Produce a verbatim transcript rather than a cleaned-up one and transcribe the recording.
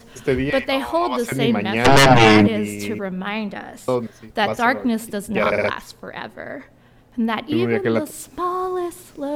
but they hold the same message, and that is to remind us that darkness does not last forever, and that even the smallest